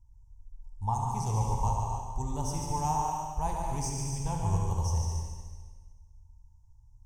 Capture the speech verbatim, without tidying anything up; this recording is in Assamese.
মাক্কি জলপ্ৰপাত পোল্লাচিৰ পৰা প্ৰায় ত্ৰিশ কিলোমিটাৰ দূৰত্বত আছে।